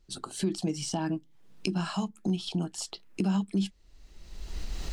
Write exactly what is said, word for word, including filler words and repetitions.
so gefühlsmäßig sagen, überhaupt nicht nutzt, überhaupt nicht